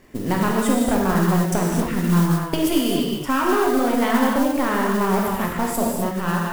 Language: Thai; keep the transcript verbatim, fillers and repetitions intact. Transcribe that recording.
นะคะเมื่อช่วงประมาณวันจันทร์ที่ผ่านมาตีสี่เช้ามืดเลยนะแล้วก็มีการไลฟ์ถ่ายทอดสดนะคะ